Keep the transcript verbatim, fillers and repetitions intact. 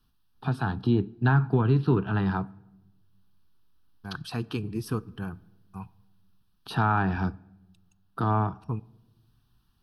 ภาษาอังกฤษน่ากลัวที่สุดอะไรครับแบบใช้เก่งที่สุดแบบเนาะใช่ครับก็ผม